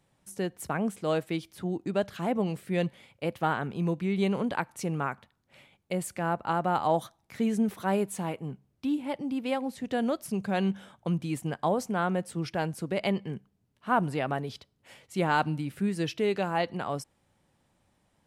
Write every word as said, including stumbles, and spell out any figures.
zwangsläufig zu Übertreibungen führen, etwa am Immobilien- und Aktienmarkt. Es gab aber auch krisenfreie Zeiten. Die hätten die Währungshüter nutzen können, um diesen Ausnahmezustand zu beenden. Haben sie aber nicht. Sie haben die Füße stillgehalten aus